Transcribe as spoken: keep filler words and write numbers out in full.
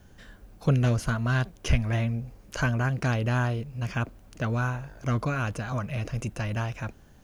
คนเราสามารถแข็งแรงทางร่างกายได้นะครับแต่ว่าเราก็อาจจะอ่อนแอทางจิตใจได้ครับ